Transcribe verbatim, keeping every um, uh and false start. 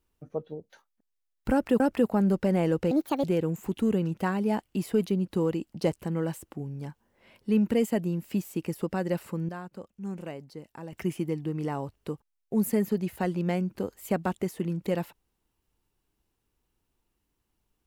potuto. Proprio, proprio quando Penelope inizia a vedere un futuro in Italia, i suoi genitori gettano la spugna. L'impresa di infissi che suo padre ha fondato non regge alla crisi del duemilaotto. Un senso di fallimento si abbatte sull'intera famiglia.